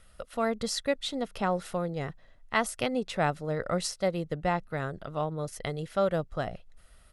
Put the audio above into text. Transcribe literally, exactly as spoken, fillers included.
For a description of California, ask any traveler or study the background of almost any photoplay.